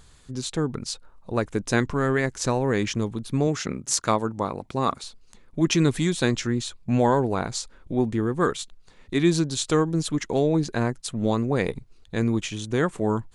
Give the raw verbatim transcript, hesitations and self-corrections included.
disturbance, like the temporary acceleration of its motion discovered by Laplace, which in a few centuries, more or less, will be reversed. It is a disturbance which always acts one way, and which is therefore